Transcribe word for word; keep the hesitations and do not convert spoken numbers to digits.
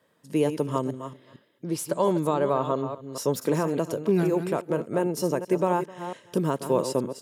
vet om han visste om vad det var han som skulle hända typ. Det är oklart, men, men som sagt, det är bara de här två som